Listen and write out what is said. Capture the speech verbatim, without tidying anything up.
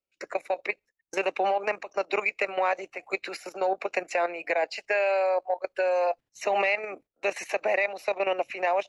такъв опит, за да помогнем пък на другите младите, които са много потенциални играчи, да могат да се умеем да се съберем, особено на финала.